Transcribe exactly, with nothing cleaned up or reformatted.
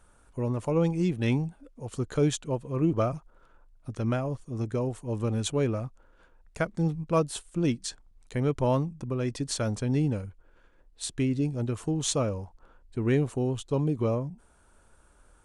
For on the following evening, off the coast of Aruba, at the mouth of the Gulf of Venezuela, Captain Blood's fleet came upon the belated Santo Nino, speeding under full sail to reinforce Don Miguel